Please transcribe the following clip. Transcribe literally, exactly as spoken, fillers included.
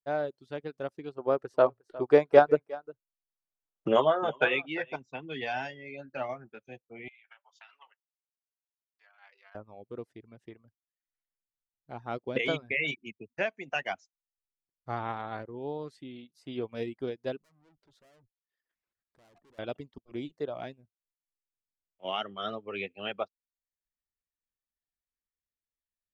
Ya, tú sabes que el tráfico se puede pesado. ¿Tú qué, en qué andas? No, mano, estoy aquí descansando, ya llegué al trabajo, entonces estoy reposándome. Ya, no, pero firme, firme. Ajá, ¿Qué, cuéntame. qué? ¿Y tú sabes pintar casa? Claro, si, si yo me dedico desde albañil, tú sabes. Claro, tirar la pinturita y la vaina. Oh, hermano, porque es que me pasó